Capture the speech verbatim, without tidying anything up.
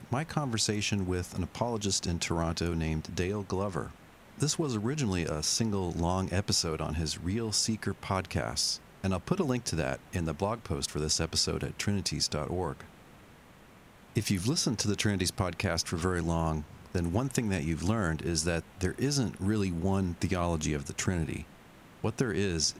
my conversation with an apologist in Toronto named Dale Glover. This was originally a single long episode on his Real Seeker podcasts, and I'll put a link to that in the blog post for this episode at trinities dot org. If you've listened to the Trinities podcast for very long, then one thing that you've learned is that there isn't really one theology of the Trinity. What there is,